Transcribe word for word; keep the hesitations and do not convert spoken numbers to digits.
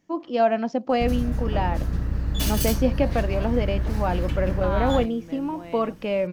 Facebook y ahora no se puede vincular. No sé si es que perdió los derechos o algo, pero el juego era Ay, me buenísimo muero. porque